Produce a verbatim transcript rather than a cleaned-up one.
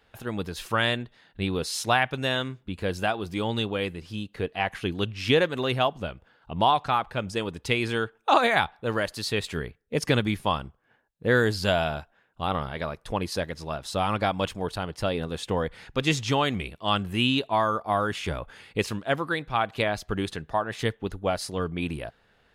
bathroom with his friend, and he was slapping them because that was the only way that he could actually legitimately help them. A mall cop comes in with a taser. Oh, yeah, the rest is history. It's going to be fun. There's, uh, well, I don't know, I got like twenty seconds left, so I don't got much more time to tell you another story. But just join me on The R R Show. It's from Evergreen Podcast, produced in partnership with Wessler Media.